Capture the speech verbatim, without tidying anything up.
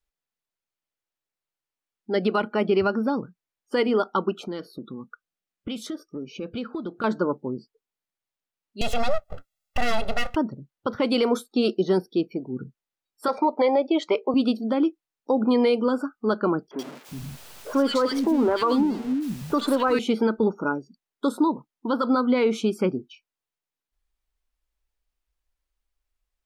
На дебаркадере вокзала царила обычная сутолока, предшествующая приходу каждого поезда. Ежеминутно к краю дебаркадера подходили мужские и женские фигуры, со смутной надеждой увидеть вдали огненные глаза локомотива. Слышалось умное волнение, то срывающееся на полуфразе, то снова возобновляющаяся речь.